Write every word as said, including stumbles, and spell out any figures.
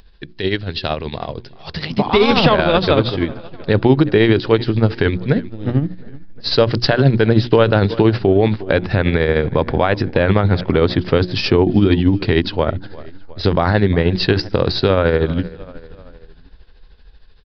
Dave, han shoutede mig out. Åh, oh, det er rigtigt. Wow. Dave shoutede ja, også. Det var sygt. Jeg bookede Dave, jeg tror i to tusind og femten, ikke? Mm-hmm. Så fortalte han den her historie, da han stod i forum, at han øh, var på vej til Danmark. Han skulle lave sit første show ud af U K, tror jeg. Og så var han i Manchester, og så... Øh,